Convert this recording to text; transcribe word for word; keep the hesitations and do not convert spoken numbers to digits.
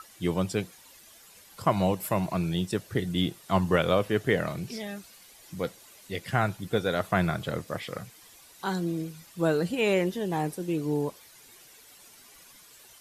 you want to come out from underneath your, the umbrella of your parents. Yeah. But you can't because of that financial pressure. Um, well, here in Trinidad and Tobago,